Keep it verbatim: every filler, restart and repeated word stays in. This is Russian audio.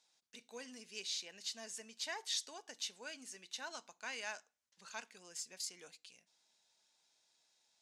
прикольные вещи. Я начинаю замечать что-то, чего я не замечала, пока я выхаркивала из себя все легкие.